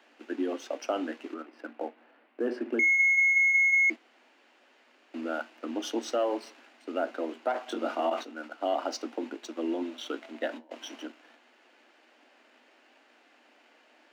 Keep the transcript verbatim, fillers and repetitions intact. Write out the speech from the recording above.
the videos. I'll try and make it really simple. Basically, the, the muscle cells, so that goes back to the heart, and then the heart has to pump it to the lungs so it can get more oxygen.